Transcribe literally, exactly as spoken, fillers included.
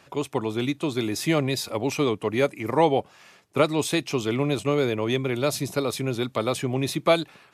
por los delitos de lesiones, abuso de autoridad y robo. Tras los hechos del lunes nueve de noviembre en las instalaciones del Palacio Municipal,